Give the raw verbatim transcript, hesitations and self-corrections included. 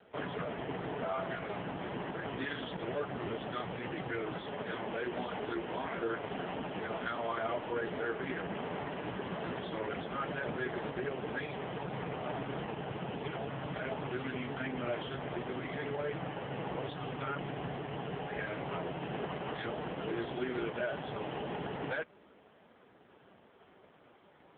Uses to work for this company because, you know, they want to monitor, you know, how I operate their vehicle. So it's not that big of a deal to me. You know, I don't do anything that I shouldn't be doing anyway, most of the time. And, uh, you know, we just leave it at that. So